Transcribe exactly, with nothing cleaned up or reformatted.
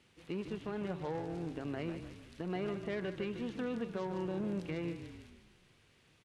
Jesus, when they hold the mail, the mail tear the teachers through the golden gate.